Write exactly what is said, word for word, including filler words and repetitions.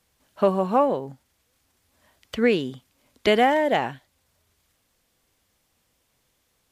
ho ho ho. Three, da da da.